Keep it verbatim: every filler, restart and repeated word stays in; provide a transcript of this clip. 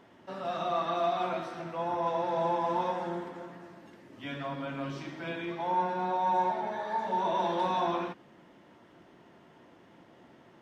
γενόμενος υπέρ ημών.